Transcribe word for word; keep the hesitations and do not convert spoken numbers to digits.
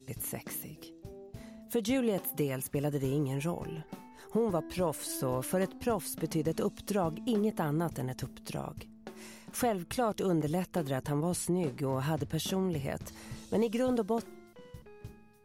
väldigt sexig. För Juliets del spelade det ingen roll. Hon var proffs och för ett proffs betydde ett uppdrag inget annat än ett uppdrag. Självklart underlättade det att han var snygg och hade personlighet, men i grund och botten